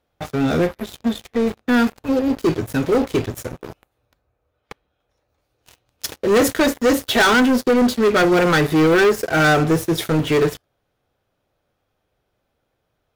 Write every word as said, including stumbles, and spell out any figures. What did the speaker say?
Another Christmas tree. No, we'll, we'll keep it simple. We'll keep it simple. And this this challenge was given to me by one of my viewers. Um, this is from Judith.